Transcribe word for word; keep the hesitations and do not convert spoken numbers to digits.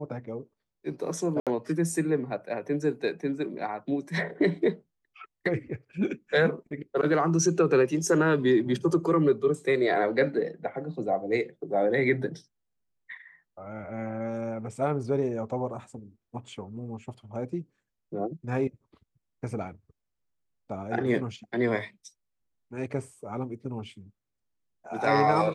مضحك قوي. انت اصلا لو نطيت السلم هت... هتنزل ت- تنزل هتموت. فاهم؟ الراجل عنده ستة وثلاثين سنة بي- بيشوط الكرة من الدور الثاني، يعني بجد ده حاجة خزعبلية خزعبلية جدا. آه آه، بس انا بالنسبه لي يعتبر احسن ماتش عموما شفته في حياتي تمام؟ نهائي كاس العالم بتاع انهي اتنين وعشرين. انهي واحد؟ نهائي كاس عالم اتنين وعشرين. اي بتاع نعم.